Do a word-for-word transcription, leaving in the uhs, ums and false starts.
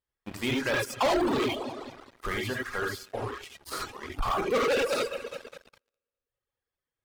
into the interests only Fraser Curse Origins.